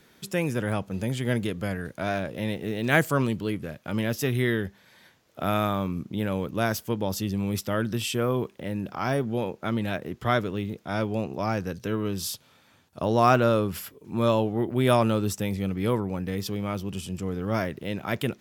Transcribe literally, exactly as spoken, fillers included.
There's things that are helping. Things are going to get better, uh, and and I firmly believe that. I mean, I sit here, um, you know, last football season when we started the show, and I won't. I mean, I, privately, I won't lie that there was a lot of, well, we all know this thing's going to be over one day, so we might as well just enjoy the ride. And I can